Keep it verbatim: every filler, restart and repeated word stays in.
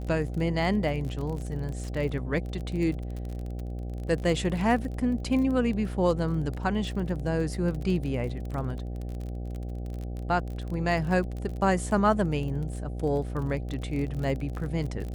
both men and angels, in a state of rectitude, that they should have continually before them the punishment of those who have deviated from it. But we may hope that by some other means a fall from rectitude may be prevented.